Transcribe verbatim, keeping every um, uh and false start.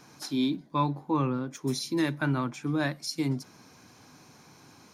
即包括了除西奈半岛之外现今